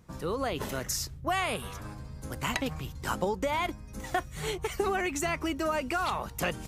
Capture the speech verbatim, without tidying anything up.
Too late, Toots. Wait! Would that make me double dead? Where exactly do I go? To